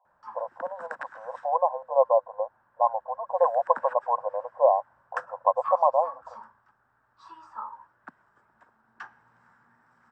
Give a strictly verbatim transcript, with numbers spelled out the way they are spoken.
பிரச்சனைகளுக்கு பேர் போன ஹைதராபாத்ல நாம புது கடை ஓபன் பண்ண போறத நினைச்சா கொஞ்சம் பதட்டமா தான் இருக்கு.